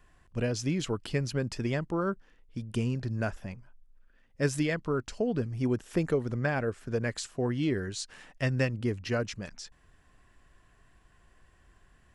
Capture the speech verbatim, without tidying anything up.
But as these were kinsmen to the emperor, he gained nothing. As the emperor told him he would think over the matter for the next four years and then give judgment.